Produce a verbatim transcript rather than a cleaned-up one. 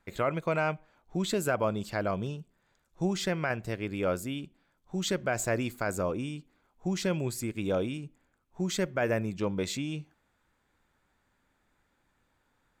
تکرار میکنم: هوش زبانی کلامی، هوش منطقی ریاضی، هوش بصری فضایی، هوش موسیقیایی، هوش بدنی جنبشی،